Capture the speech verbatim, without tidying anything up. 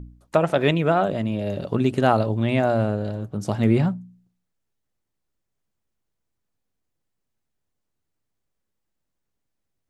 تعرف اغاني بقى يعني؟ قول لي كده على اغنيه تنصحني بيها.